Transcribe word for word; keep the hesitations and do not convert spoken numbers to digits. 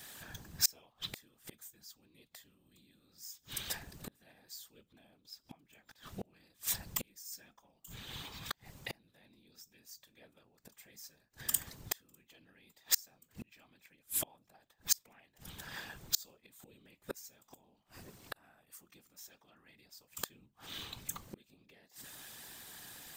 So to fix this, we need to use the SweepNames object with a circle, and then use this together with the tracer to generate some geometry for that spline. So if we make the circle, uh, if we give the circle a radius of two, we can get